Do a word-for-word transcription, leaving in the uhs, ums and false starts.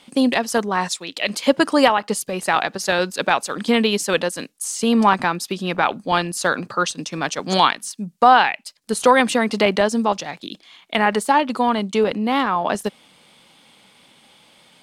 themed episode last week. And typically I like to space out episodes about certain Kennedys so it doesn't seem like I'm speaking about one certain person too much at once. But the story I'm sharing today does involve Jackie. And I decided to go on and do it now as the